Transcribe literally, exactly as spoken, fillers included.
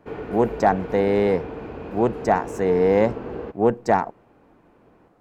วุจจันเตวุจจะเสวุจจะ